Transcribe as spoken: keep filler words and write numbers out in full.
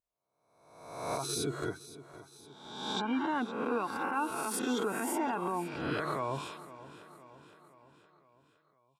J'arriverai un peu en retard parce que je dois passer à la banque. D'accord.